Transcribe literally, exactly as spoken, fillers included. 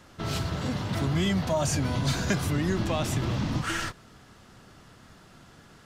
For me, impossible. For you, possible.